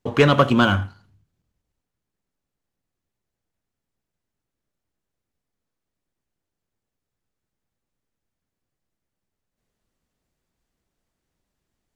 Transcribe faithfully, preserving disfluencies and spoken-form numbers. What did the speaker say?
Kopian apa gimana?